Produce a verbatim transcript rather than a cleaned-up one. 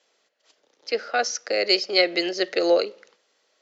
техасская резня бензопилой